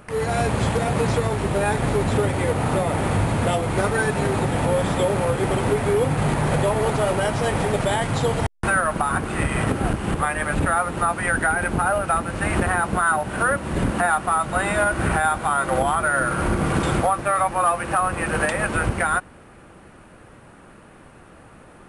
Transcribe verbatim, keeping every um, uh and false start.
We had strap this around the back so it's right here at the front. Now we've never had to use it before, so don't worry, but if we do, I don't want on that side from the back, so there Apache. My name is Travis and I'll be your guide and pilot on this eight and a half mile trip, half on land, half on water. One third of what I'll be telling you today is this guy.